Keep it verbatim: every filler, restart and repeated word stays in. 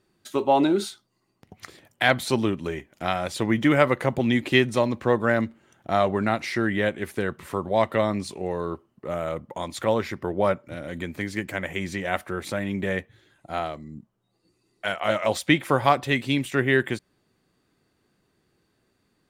football news? Absolutely. Uh, so we do have a couple new kids on the program. Uh, we're not sure yet if they're preferred walk-ons or uh, on scholarship or what. Uh, again, things get kind of hazy after signing day. Um, I, I'll speak for Hot Take Heemstra here because